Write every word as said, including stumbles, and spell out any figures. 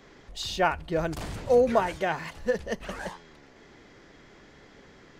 Shotgun. Oh my god.